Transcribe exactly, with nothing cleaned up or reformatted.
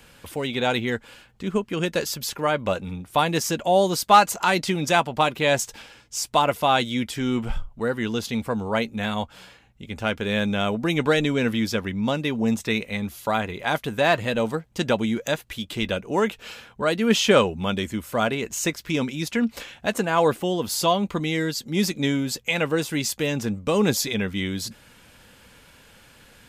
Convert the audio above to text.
Before you get out of here, do hope you'll hit that subscribe button. Find us at all the spots: iTunes, Apple Podcast, Spotify, YouTube, wherever you're listening from right now. You can type it in. Uh, we'll bring you brand new interviews every Monday, Wednesday, and Friday. After that, head over to W F P K dot org, where I do a show Monday through Friday at six p.m. Eastern. That's an hour full of song premieres, music news, anniversary spins, and bonus interviews.